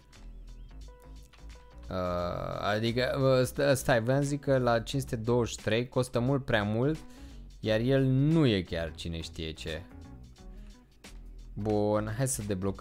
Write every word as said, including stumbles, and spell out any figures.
Uh, adică, uh, stai, vreau să zic că la cinci sute douăzeci și trei costă mult prea mult, iar el nu e chiar cine știe ce. Bun, hai să deblocăm